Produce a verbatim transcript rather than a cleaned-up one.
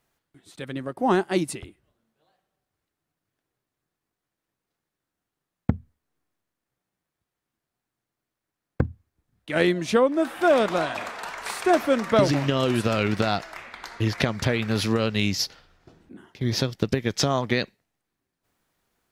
Stephanie require eighty. Game show on the third leg. Stefan Belmont. Does he know, though, that his campaign has run? He's give himself the bigger target.